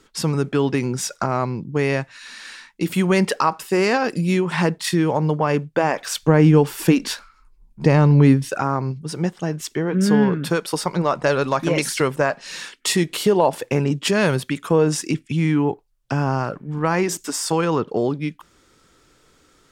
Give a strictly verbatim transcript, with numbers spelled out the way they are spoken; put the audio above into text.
some of the buildings um, where if you went up there, you had to, on the way back, spray your feet down with, um, was it methylated spirits mm. or terps or something like that, or like yes. a mixture of that, to kill off any germs, because if you uh, raised the soil at all, you